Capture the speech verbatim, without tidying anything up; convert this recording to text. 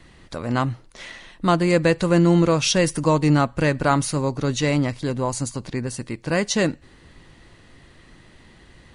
Beethovena. Mada je Beethoven umro šest godina pre Brahmsovog rođenja hiljadu osamsto trideset treće.